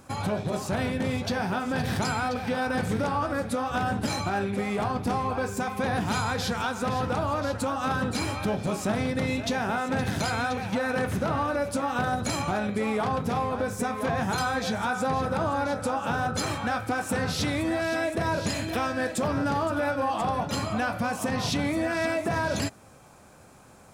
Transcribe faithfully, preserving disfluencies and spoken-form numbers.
تو حسینی که همه خلق گرفتان تو ان، انبیا تا به صف حشر عزادار تو ان. تو حسینی که همه خلق گرفتان تو ان، انبیا تا به صف حشر عزادار تو ان. نفس شیعه در غم تو ناله و آه، نفس شیعه در